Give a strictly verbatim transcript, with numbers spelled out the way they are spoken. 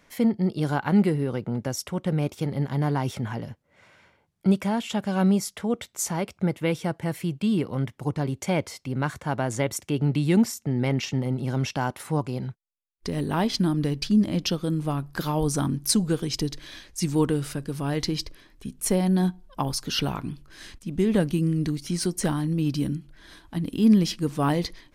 finden ihre Angehörigen das tote Mädchen in einer Leichenhalle. Nika Shakaramis Tod zeigt, mit welcher Perfidie und Brutalität die Machthaber selbst gegen die jüngsten Menschen in ihrem Staat vorgehen. Der Leichnam der Teenagerin war grausam zugerichtet. Sie wurde vergewaltigt, die Zähne ausgeschlagen. Die Bilder gingen durch die sozialen Medien. Eine ähnliche Gewalt